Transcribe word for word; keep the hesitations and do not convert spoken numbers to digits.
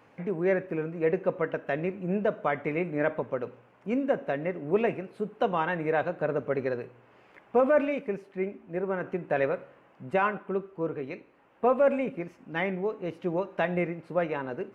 அடி உயரத்திலிருந்து எடுக்கப்பட்ட தண்ணீர் இந்த பாட்டிலில் நிரப்பப்படும். இந்த தண்ணீர் உலகின் சுத்தமான நீராக கருதப்படுகிறது. பெவர்லி ஹில்ஸ் ட்ரிங்க் நிறுவனத்தின் தலைவர் ஜான் குளுக் கூறுகையில், பெவர்லி ஹில்ஸ் நைன் ஓ எச் டூ ஓ தண்ணீரின் சுவையானது